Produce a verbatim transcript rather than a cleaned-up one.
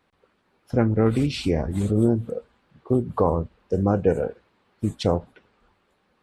From Rhodesia, you remember — good God, the murderer! He choked.